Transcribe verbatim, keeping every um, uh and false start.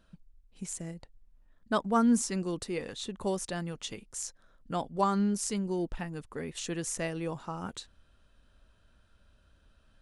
he said. Not one single tear should course down your cheeks. Not one single pang of grief should assail your heart.